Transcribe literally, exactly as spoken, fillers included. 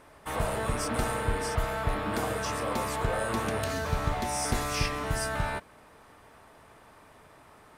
Always knows, and knowledge flows growing.